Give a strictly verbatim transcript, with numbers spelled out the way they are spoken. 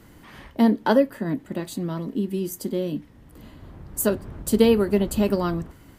and other current production model E Vs today. So today we're going to tag along with